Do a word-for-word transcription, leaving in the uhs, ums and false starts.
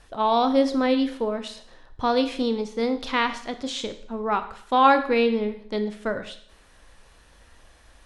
With all his mighty force, Polyphemus then cast at the ship a rock far greater than the first.